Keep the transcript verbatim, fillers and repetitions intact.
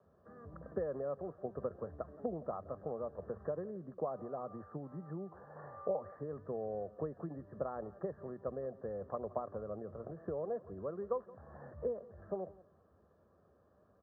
Beh, mi ha dato lo spunto per questa puntata. Sono andato a pescare lì, di qua, di là, di su, di giù. Ho scelto quei quindici brani che solitamente fanno parte della mia trasmissione, qui Wild Eagles, e sono